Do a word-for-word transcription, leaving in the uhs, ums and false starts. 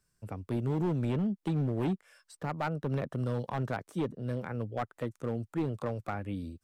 Phạm Pì Nú Rú Miến Tinh Mũi Sthá Ban Tùm Nẹ Tùm Nông On Rạ Chiết Nâng Ăn Vọt Cách Prông Priêng Krong Paris